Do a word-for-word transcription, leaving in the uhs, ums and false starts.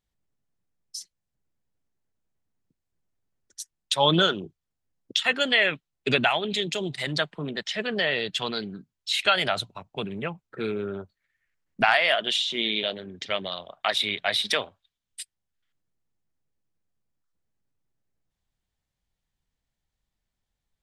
저는 최근에, 그러니까 나온 지는 좀 된 작품인데, 최근에 저는 시간이 나서 봤거든요. 그, 나의 아저씨라는 드라마 아시, 아시죠?